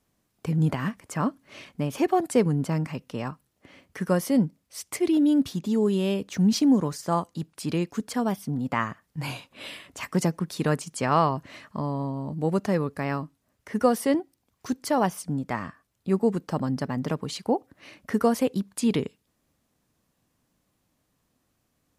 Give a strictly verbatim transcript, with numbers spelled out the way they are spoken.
됩니다. 그쵸? 네, 세 번째 문장 갈게요. 그것은 스트리밍 비디오의 중심으로서 입지를 굳혀왔습니다. 네, 자꾸자꾸 길어지죠. 어, 뭐부터 해볼까요? 그것은 굳혀왔습니다. 요거부터 먼저 만들어 보시고 그것의 입지를